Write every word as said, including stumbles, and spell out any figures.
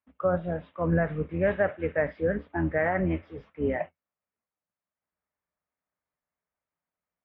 Coses com les botigues d'aplicacions encara ni existien.